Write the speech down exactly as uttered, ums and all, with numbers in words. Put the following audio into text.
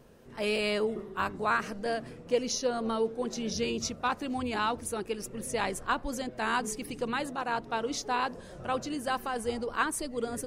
É, a guarda, que ele chama o contingente patrimonial, que são aqueles policiais aposentados, que fica mais barato para o Estado, para utilizar fazendo a segurança